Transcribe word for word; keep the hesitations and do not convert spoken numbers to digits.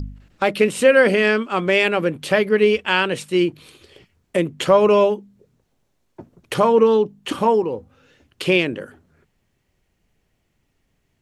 I consider him a man of integrity, honesty, and total, total, total candor.